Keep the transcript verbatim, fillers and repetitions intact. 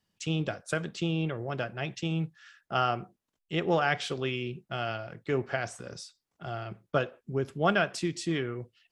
one point seventeen or one point nineteen, um, it will actually uh, go past this. Uh, but with one point twenty-two,